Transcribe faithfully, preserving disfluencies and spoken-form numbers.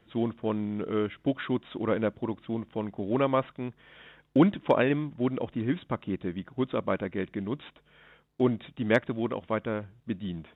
von äh, Spuckschutz oder in der Produktion von Corona-Masken. Und vor allem wurden auch die Hilfspakete wie Kurzarbeitergeld genutzt und die Märkte wurden auch weiter bedient.